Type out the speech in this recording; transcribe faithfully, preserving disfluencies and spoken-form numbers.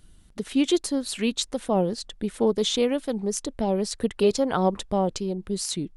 The fugitives reached the forest before the sheriff and Mister Parris could get an armed party in pursuit.